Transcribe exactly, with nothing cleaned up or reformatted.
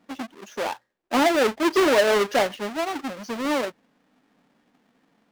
继续读出来。然后我估计我有转学生的可能性，因为我